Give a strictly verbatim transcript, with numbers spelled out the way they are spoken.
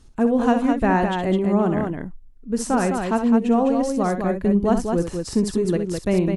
I will have your badge and your honor. Besides, having the jolliest lark I've been blessed with since we licked Spain.